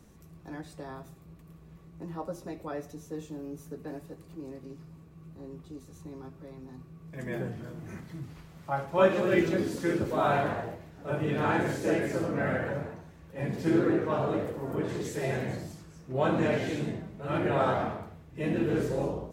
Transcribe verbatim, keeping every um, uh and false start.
and our staff, and help us make wise decisions that benefit the community. In Jesus' name I pray, amen. Amen. Amen. I pledge allegiance to the flag of the United States of America and to the republic for which it stands, one nation, under God, indivisible,